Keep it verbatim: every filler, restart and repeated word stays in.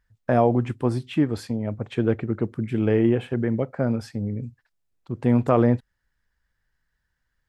é algo de positivo, assim, a partir daquilo que eu pude ler e achei bem bacana, assim. Tu tem um talento